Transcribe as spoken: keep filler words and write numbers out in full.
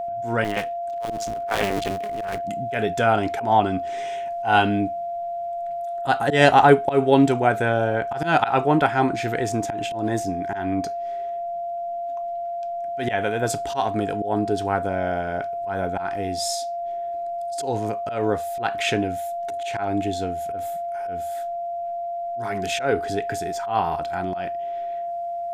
bring it onto the page and, you know, get it done and come on. And um, I, yeah, I I wonder whether I don't know. I wonder how much of it is intentional and isn't. And but yeah, there's a part of me that wonders whether whether that is sort of a reflection of the challenges of of, of writing the show, because it because it's hard, and like